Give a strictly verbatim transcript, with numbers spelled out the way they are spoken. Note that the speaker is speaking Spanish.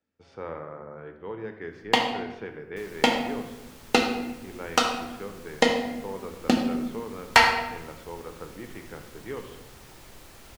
esa gloria que siempre se le debe a Dios y la inclusión de todas las personas en las obras salvíficas de Dios.